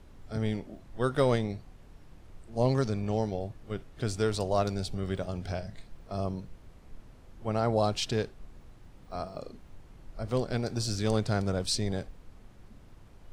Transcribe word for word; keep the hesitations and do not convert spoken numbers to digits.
I mean, we're going longer than normal because there's a lot in this movie to unpack. Um, when I watched it, uh, I've only, and this is the only time that I've seen it,